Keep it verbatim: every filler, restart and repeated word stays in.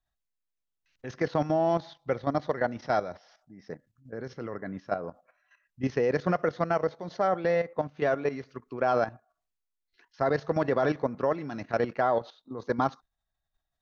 Es que somos personas organizadas, dice. Eres el organizado. Dice, eres una persona responsable, confiable y estructurada. Sabes cómo llevar el control y manejar el caos. Los demás